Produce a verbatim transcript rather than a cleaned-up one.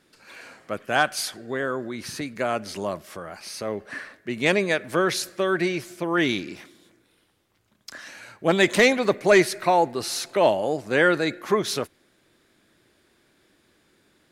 But that's where we see God's love for us. So beginning at verse thirty-three. When they came to the place called the Skull, there they crucified